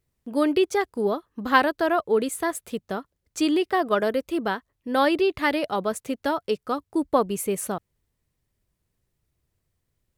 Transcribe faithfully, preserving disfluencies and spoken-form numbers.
ଗୁଣ୍ଡିଚା କୂଅ ଭାରତର ଓଡ଼ିଶାସ୍ଥିତ ଚିଲିକାଗଡ଼଼ରେ ଥିବା ନଈରୀ ଠାରେ ଅବସ୍ଥିତ ଏକ କୂପବିଶେଷ ।